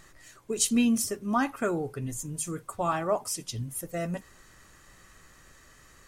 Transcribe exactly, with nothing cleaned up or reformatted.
which means that microorganisms require oxygen for their metabolism.